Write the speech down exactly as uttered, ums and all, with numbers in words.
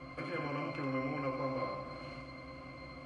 Lakini mwanamke umemwona kwamba